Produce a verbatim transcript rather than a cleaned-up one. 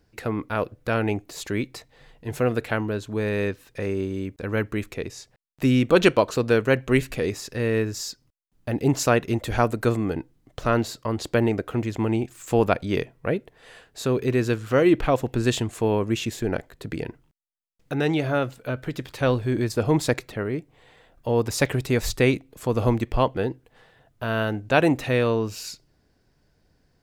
come out Downing Street in front of the cameras with a, a red briefcase. The budget box, or the red briefcase, is an insight into how the government plans on spending the country's money for that year, right? So it is a very powerful position for Rishi Sunak to be in. And then you have uh, Priti Patel, who is the Home Secretary, or the Secretary of State for the Home Department. And that entails